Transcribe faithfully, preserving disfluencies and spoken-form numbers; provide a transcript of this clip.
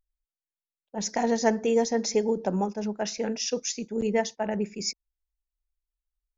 Les cases antigues han sigut en moltes ocasions substituïdes per edificis.